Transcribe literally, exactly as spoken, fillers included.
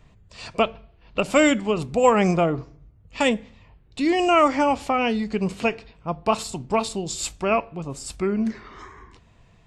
But the food was boring though. Hey, do you know how far you can flick a Brussels sprout with a spoon?